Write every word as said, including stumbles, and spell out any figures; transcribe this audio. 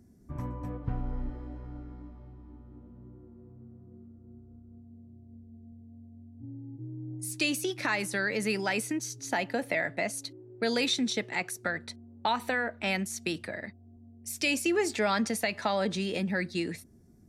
Stacey Kaiser is a licensed psychotherapist, relationship expert, author, and speaker. Stacey was drawn to psychology in her youth.